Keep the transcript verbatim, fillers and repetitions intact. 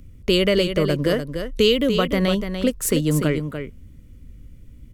தேடலை தொடங்க தேடு பட்டனை கிளிக் செய்யுங்கள்.